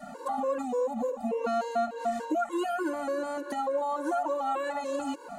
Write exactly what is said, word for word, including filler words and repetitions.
قلوبكما وإن تظاهروا عليه